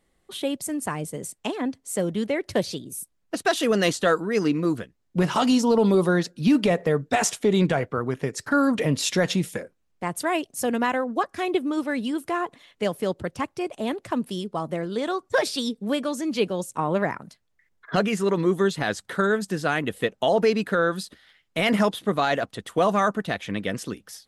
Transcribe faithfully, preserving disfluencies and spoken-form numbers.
shapes and sizes, and so do their tushies. Especially when they start really moving. With Huggies Little Movers, you get their best-fitting diaper with its curved and stretchy fit. That's right. So no matter what kind of mover you've got, they'll feel protected and comfy while their little tushy wiggles and jiggles all around. Huggies Little Movers has curves designed to fit all baby curves and helps provide up to twelve hour protection against leaks.